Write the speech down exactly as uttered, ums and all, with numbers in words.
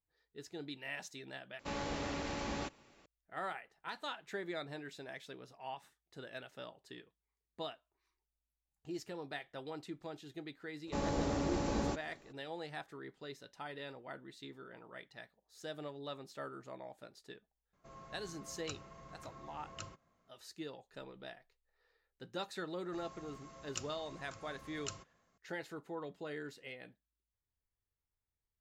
It's going to be nasty in that back. All right. I thought TreVeyon Henderson actually was off to the N F L too. But he's coming back. The one two punch is going to be crazy. And then he's back, and they only have to replace a tight end, a wide receiver, and a right tackle. seven of eleven starters on offense too. That is insane. That's a lot of skill coming back. The Ducks are loading up as, as well and have quite a few transfer portal players, and